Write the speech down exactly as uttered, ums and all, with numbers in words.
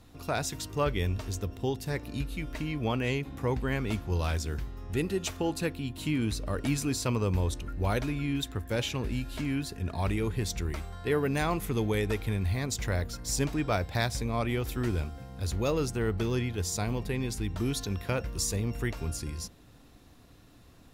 Classics plugin is the Pultec E Q P one A Program Equalizer. Vintage Pultec E Qs are easily some of the most widely used professional E Qs in audio history. They are renowned for the way they can enhance tracks simply by passing audio through them, as well as their ability to simultaneously boost and cut the same frequencies.